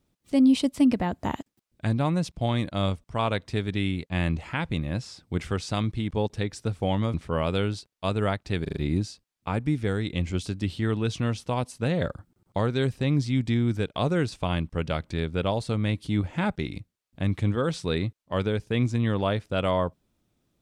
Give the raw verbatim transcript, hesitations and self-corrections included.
then you should think about that. And on this point of productivity and happiness, which for some people takes the form of, for others, other activities, I'd be very interested to hear listeners' thoughts there. Are there things you do that others find productive that also make you happy? And conversely, are there things in your life that are